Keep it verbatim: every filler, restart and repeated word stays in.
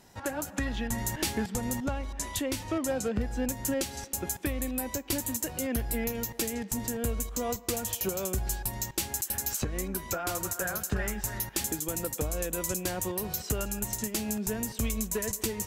That vision is when the light shake forever hits an eclipse. The fading light that catches the inner ear fades into the cross brush strokes. Saying goodbye without taste is when the bite of an apple suddenly stings and sweetens dead taste.